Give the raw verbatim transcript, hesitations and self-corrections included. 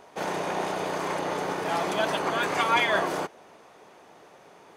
Now we got the front tire.